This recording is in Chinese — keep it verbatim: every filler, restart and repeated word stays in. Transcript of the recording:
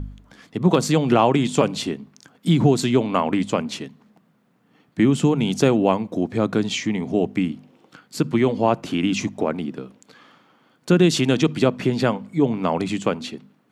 你不管是用劳力赚钱，亦或是用脑力赚钱。比如说你在玩股票跟虚拟货币，是不用花体力去管理的。这类型的就比较偏向用脑力去赚钱。